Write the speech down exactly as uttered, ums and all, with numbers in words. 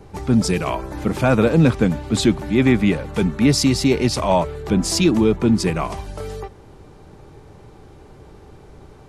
punt z a. Vir verdere inligting besoek w w w punt b c c s a punt co punt z a.